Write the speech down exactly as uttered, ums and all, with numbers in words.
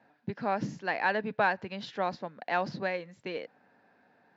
because like other people are taking straws from elsewhere instead